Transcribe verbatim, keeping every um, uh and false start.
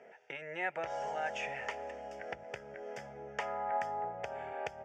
И небо плачет.